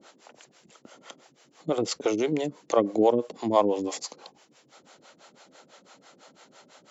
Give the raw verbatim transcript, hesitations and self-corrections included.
Расскажи мне про город Морозовск.